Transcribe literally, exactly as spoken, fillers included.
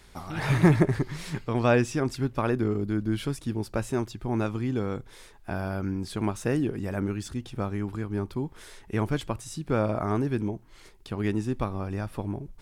On va essayer un petit peu de parler de, de, de choses qui vont se passer un petit peu en avril euh, euh, sur Marseille. Il y a la mûrisserie qui va réouvrir bientôt. Et en fait, je participe à, à un événement qui est organisé par Léa Formand,